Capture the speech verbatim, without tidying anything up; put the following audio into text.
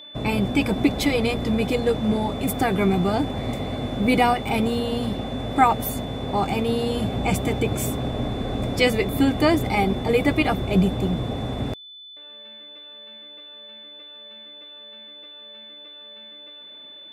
and take a picture in it to make it look more Instagrammable without any props or any aesthetics, just with filters and a little bit of editing.